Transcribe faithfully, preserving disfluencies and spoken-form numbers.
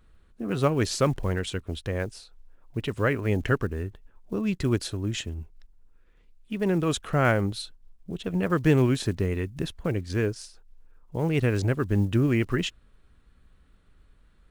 There is always some point or circumstance, which, if rightly interpreted, will lead to its solution. Even in those crimes which have never been elucidated, this point exists, only it has never been duly appreciated.